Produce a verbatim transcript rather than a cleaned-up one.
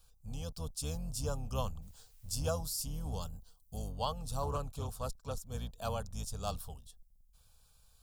নিহত chain জিয়াংগ্রন, Xiao Siyuan ও Wang ঝাওরানকেও first class merit award দিয়েছে লাল ফৌজ।